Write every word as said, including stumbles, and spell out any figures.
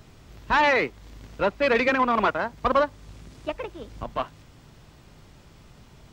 Hi, రస్తే రెడీగానే ఉన్నాం అనమాట. పద పద. ఎక్కడికి? అబ్బా,